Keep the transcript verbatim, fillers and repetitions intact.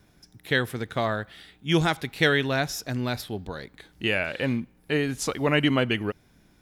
care for the car, you'll have to carry less and less will break. Yeah, and it's like when I do my big road